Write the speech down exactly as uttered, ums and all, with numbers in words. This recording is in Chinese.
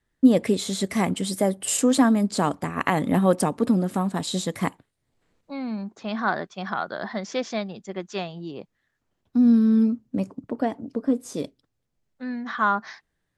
你也可以试试看，就是在书上面找答案，然后找不同的方法试试看。嗯，挺好的，挺好的，很谢谢你这个建议。嗯，没，不客不客气。嗯，好，